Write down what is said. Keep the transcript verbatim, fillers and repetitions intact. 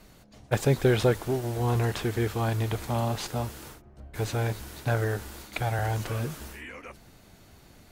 I think there's like one or two people I need to follow still, because I never got around to it.